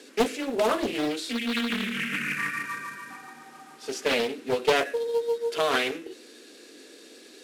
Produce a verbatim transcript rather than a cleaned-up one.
If you want to use sustain, you'll get time